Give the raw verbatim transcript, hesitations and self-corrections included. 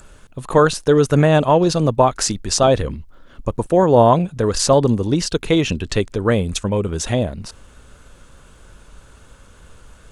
Of course, there was the man always on the box seat beside him, but before long there was seldom the least occasion to take the reins from out of his hands.